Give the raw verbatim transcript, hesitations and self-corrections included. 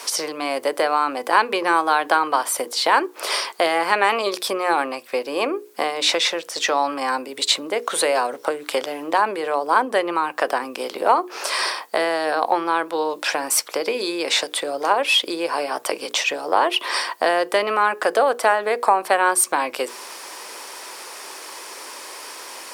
geliştirilmeye de devam eden binalardan bahsedeceğim. Ee, hemen ilkini örnek vereyim. Ee, şaşırtıcı olmayan bir biçimde Kuzey Avrupa ülkelerinden biri olan Danimarka'dan geliyor. Ee, onlar bu prensipleri iyi yaşatıyorlar, iyi hayata geçiriyorlar. Ee, Danimarka'da otel ve konferans merkezi